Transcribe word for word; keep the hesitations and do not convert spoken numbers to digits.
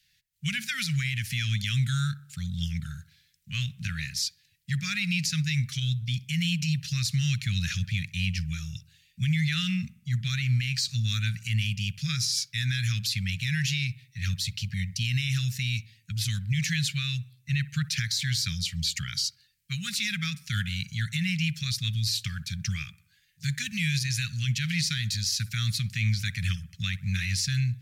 What if there was a way to feel younger for longer? Well, there is. Your body needs something called the N A D plus molecule to help you age well. When you're young, your body makes a lot of N A D plus, and that helps you make energy, it helps you keep your D N A healthy, absorb nutrients well, and it protects your cells from stress. But once you hit about thirty, your N A D plus levels start to drop. The good news is that longevity scientists have found some things that can help, like niacin,